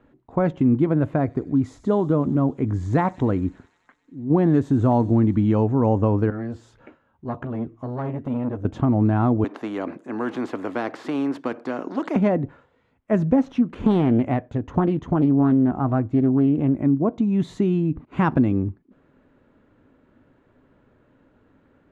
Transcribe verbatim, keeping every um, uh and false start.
question, given the fact that we still don't know exactly when this is all going to be over, although there is luckily a light at the end of the tunnel now with the um, emergence of the vaccines. But uh, look ahead as best you can at uh, twenty twenty-one, Avagdirui, and, and what do you see happening?